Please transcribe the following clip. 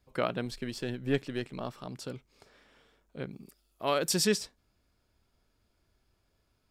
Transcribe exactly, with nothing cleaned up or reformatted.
opgør, dem skal vi se virkelig, virkelig meget frem til. Øhm, og til sidst,